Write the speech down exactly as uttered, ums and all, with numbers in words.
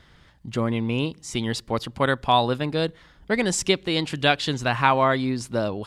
Joining me, senior sports reporter Paul Livingood. We're going to skip the introductions, the how are yous, the